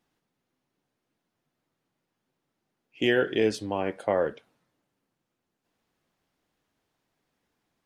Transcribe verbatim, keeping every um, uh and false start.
Here is my card.